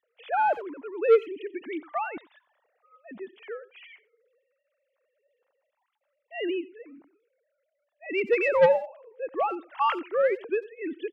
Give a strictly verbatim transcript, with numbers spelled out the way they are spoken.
show the relationship between Christ and his church. Anything, anything at all that runs contrary to this institution